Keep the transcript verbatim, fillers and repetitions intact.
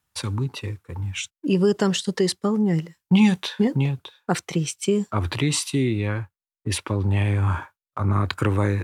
событие, конечно. И вы там что-то исполняли? Нет, нет. нет. А в Тристии? А в Тристии я исполняю... Она открывает,